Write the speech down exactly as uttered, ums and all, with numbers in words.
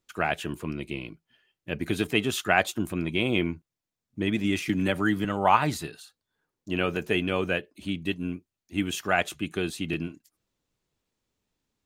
scratch him from the game. Yeah, because if they just scratched him from the game, maybe the issue never even arises. You know, that they know that he didn't, he was scratched because he didn't